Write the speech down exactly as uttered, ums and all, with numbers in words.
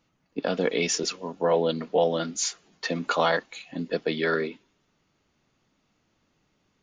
The other aces were Roland Wollens, Tim Clark and Pippa Urry.